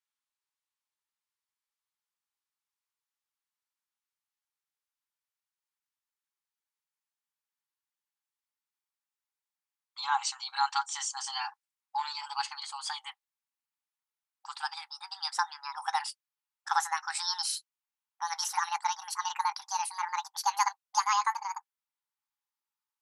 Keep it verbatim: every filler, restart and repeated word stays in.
Yani şimdi İbrahim Tatlıses mesela onun yanında başka birisi olsaydı kurtulabilir miydi bilmiyorum, sanmıyorum yani. O kadar kafasından kurşun yemiş. Sonra bir sürü ameliyatlara girmiş. Amerikalar, Türkiye'ler, şunlar bunlara gitmiş gelmiş adam. Bir anda ayağa kaldırdı adam.